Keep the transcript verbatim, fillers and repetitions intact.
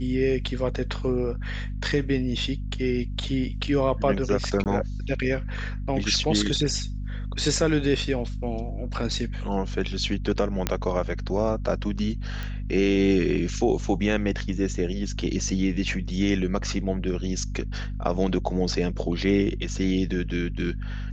qui est, qui va être euh, très bénéfique et qui, qui aura pas de risque euh, Exactement. derrière. Donc, Je je pense que suis, c'est, que c'est ça le défi en, en, en principe. En fait, je suis totalement d'accord avec toi, tu as tout dit. Et il faut, faut bien maîtriser ces risques et essayer d'étudier le maximum de risques avant de commencer un projet, essayer de, de, de,